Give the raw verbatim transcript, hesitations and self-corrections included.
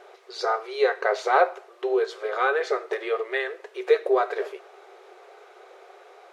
S'havia casat dues vegades anteriorment i té quatre fills.